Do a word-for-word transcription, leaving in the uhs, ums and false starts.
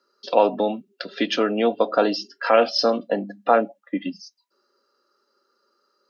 album to feature new vocalist Karlsson and punk guitarist.